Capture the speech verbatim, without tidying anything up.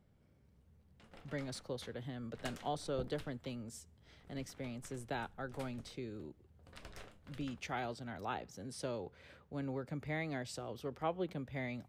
bring us closer to him, but then also different things and experiences that are going to be trials in our lives. And so when we're comparing ourselves, we're probably comparing